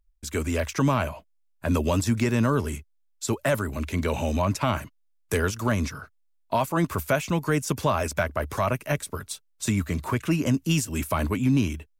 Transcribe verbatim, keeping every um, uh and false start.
go the extra mile, and the ones who get in early so everyone can go home on time. There's Grainger, offering professional-grade supplies backed by product experts so you can quickly and easily find what you need.